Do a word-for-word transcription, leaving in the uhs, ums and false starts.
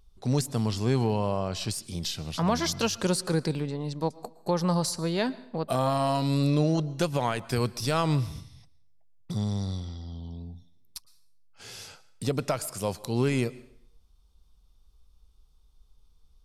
Комусь там, можливо, щось інше важливо. А можеш трошки розкрити людяність, бо кожного своє? От. А, ну, давайте. От я... Я би так сказав, коли...